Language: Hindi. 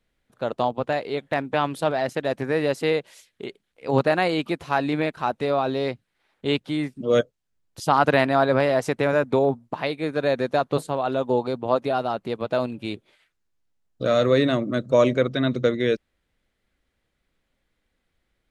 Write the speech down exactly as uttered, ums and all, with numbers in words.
करता हूँ। पता है एक टाइम पे हम सब ऐसे रहते थे जैसे ए- होता है ना, एक ही थाली में खाते वाले, एक ही वो साथ रहने वाले भाई ऐसे थे, मतलब दो भाई की तरह रहते थे। अब तो सब अलग हो गए, बहुत याद आती है पता है उनकी। यार वही ना, मैं कॉल करते ना तो कभी कभी